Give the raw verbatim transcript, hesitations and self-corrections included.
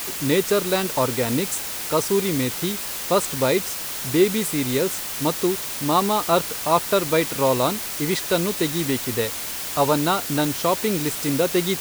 Natureland Organics, kasuri methi, first bites baby cereals ಮತ್ತು Mamaearth after bite roll on ಇವಿಷ್ಟನ್ನೂ ತೆಗೀಬೇಕಿದೆ, ಅವನ್ನ ನನ್ shopping ಲಿಸ್ಟಿಂದ ತೆಗೀತೀಯಾ?